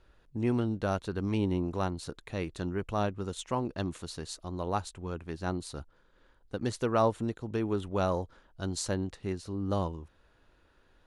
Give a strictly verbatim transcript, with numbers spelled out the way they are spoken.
Newman darted a meaning glance at Kate, and replied with a strong emphasis on the last word of his answer, that Mister Ralph Nickleby was well, and sent his love.